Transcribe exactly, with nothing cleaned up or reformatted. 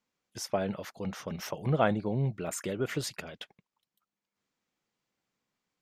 bisweilen aufgrund von Verunreinigungen blassgelbe Flüssigkeit.